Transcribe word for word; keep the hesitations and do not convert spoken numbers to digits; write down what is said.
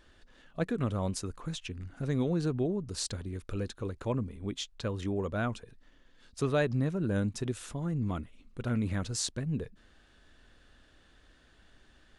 I could not answer the question, having always abhorred the study of political economy, which tells you all about it, so that I had never learned to define money, but only how to spend it.